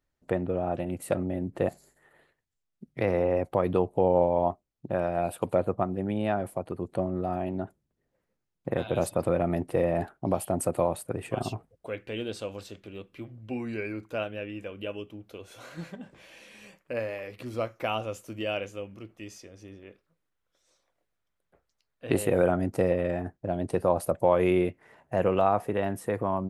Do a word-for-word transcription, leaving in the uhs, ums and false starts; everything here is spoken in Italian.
pendolare inizialmente e poi dopo eh, ho scoperto pandemia e ho fatto tutto online, eh, Eh però è sì. stato veramente abbastanza tosta, Ma sì, diciamo. quel periodo è stato forse il periodo più buio di tutta la mia vita, odiavo tutto. Lo so. Eh, chiuso a casa a studiare, è stato bruttissimo, sì, sì. Sì, sì, è Eh, veramente, veramente tosta. Poi ero là a Firenze con